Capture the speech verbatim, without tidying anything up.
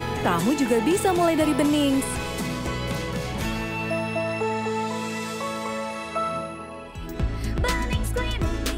Kamu juga bisa mulai dari bening.